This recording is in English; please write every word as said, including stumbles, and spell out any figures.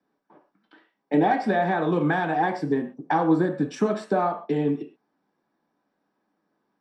And actually, I had a little minor accident. I was at the truck stop in